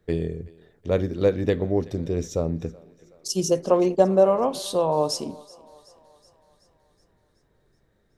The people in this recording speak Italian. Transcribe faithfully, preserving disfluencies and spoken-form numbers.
e la, ri- la ritengo molto interessante. Sì, se trovi il gambero rosso, sì.